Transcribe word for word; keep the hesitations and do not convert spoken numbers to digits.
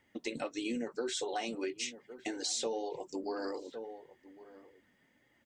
of the universal language and the soul of the world.